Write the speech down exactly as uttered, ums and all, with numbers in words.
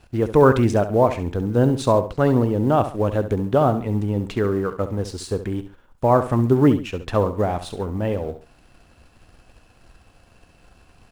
The authorities at Washington then saw plainly enough what had been done in the interior of Mississippi, far from the reach of telegraphs or mail.